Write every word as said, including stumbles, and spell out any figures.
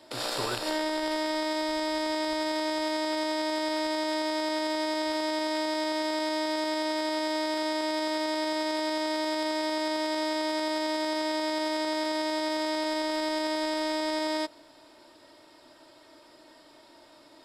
Distorted.